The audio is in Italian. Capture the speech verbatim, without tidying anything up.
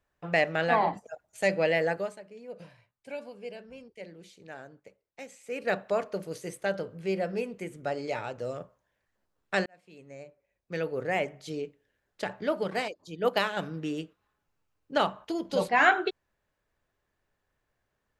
Vabbè, ma la Eh. cosa sai qual è? La cosa che io trovo veramente allucinante è se il rapporto fosse stato veramente sbagliato, alla fine me lo correggi. ceh lo correggi, lo cambi. No, tutto Lo s cambi